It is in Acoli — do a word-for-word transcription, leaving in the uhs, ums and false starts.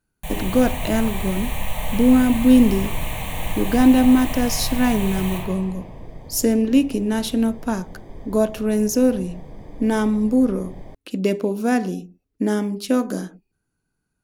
I got Elgon bunga Bwindi Uganda Martyrs Shrine Namugongo Semliki National Park Got Rwenzori Nam Mburo Kidepo Valley Nam Choga